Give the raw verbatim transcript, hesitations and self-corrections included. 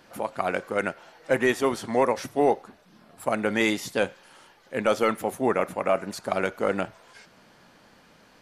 verkallen können. Es ist aus dem Mutterspruch von den meisten. Und das ist einfach froh, dass wir das ins Kallen können.